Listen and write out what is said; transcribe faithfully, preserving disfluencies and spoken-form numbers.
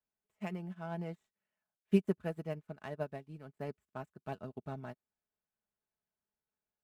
Henning Harnisch, Vizepräsident von Alba Berlin und selbst Basketball-Europameister.